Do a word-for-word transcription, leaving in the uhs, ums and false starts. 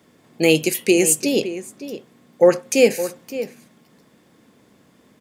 Native P S D or T I F.